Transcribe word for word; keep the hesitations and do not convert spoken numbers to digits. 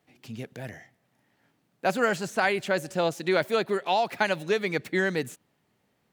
It can get better. That's what our society tries to tell us to do. I feel like we're all kind of living a pyramid.